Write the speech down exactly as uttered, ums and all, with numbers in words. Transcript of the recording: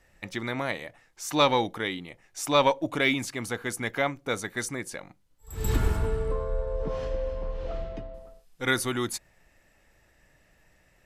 Немає. Слава Україні! Слава українським захисникам та захисницям! Резолюція